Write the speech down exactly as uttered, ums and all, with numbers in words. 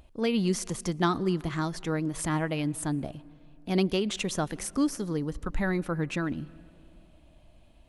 Lady Eustace did not leave the house during the Saturday and Sunday, and engaged herself exclusively with preparing for her journey.